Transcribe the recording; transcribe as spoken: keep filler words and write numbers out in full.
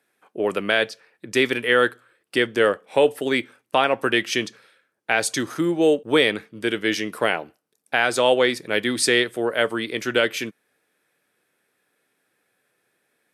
or the Mets. David and Eric give their hopefully final predictions as to who will win the division crown. As always, and I do say it for every introduction,